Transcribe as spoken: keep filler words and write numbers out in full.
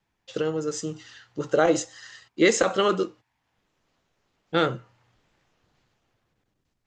tramas, assim, por trás. E essa trama do... Ah.